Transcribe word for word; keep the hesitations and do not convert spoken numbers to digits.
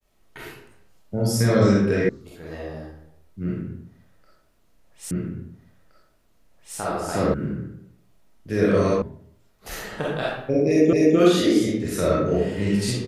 温泉は絶対行くね。うん。うん。サウナ行く。うん。で、あの、で、で、女子駅ってさ、もう日